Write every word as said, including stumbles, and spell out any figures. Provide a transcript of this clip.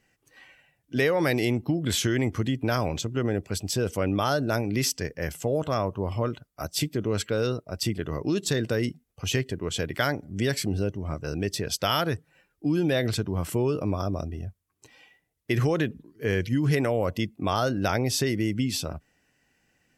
Laver man en Google-søgning på dit navn, så bliver man jo præsenteret for en meget lang liste af foredrag, du har holdt, artikler, du har skrevet, artikler, du har udtalt dig i, projekter, du har sat i gang, virksomheder, du har været med til at starte, udmærkelser, du har fået og meget, meget mere. Et hurtigt øh, view hen over dit meget lange C V viser,